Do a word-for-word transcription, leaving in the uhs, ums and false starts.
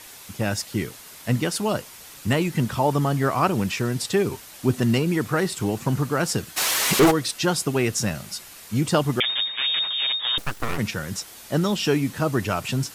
And guess what? Now you can call them on your auto insurance too with the Name Your Price tool from Progressive. It works just the way it sounds. You tell Progressive insurance, and they'll show you coverage options